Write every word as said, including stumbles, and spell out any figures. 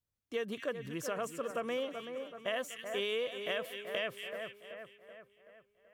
द्व्यधिकद्विसहस्रतमे S A F F